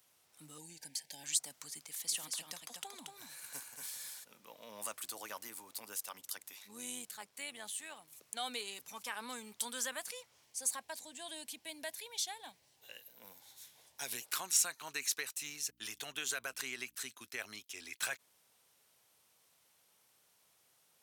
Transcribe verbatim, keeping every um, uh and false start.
Bah oui, comme ça t'auras juste à poser tes fesses sur un tracteur pour ton nom. Bon, on va plutôt regarder vos tondeuses thermiques tractées. Oui, tractées, bien sûr. Non, mais prends carrément une tondeuse à batterie. Ça sera pas trop dur de clipper une batterie, Michel ? euh, euh... Avec trente-cinq ans d'expertise, les tondeuses à batterie électrique ou thermique et les tracteurs